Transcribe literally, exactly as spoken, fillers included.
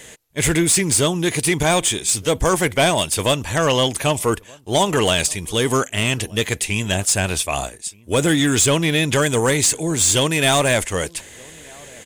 Introducing Zone Nicotine Pouches, the perfect balance of unparalleled comfort, longer-lasting flavor, and nicotine that satisfies. Whether you're zoning in during the race or zoning out after it,